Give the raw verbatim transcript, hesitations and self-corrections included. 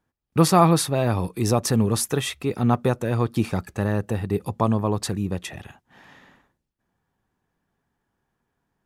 Dosáhl svého i za cenu roztržky a napjatého ticha, které tehdy opanovalo celý večer.